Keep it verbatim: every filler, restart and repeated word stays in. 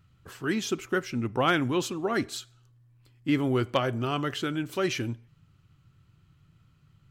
A free subscription to Brian Wilson writes, even with Bidenomics and inflation,